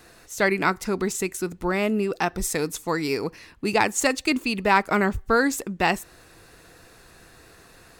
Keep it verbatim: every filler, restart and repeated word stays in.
starting October sixth with brand new episodes for you. We got such good feedback on our first Best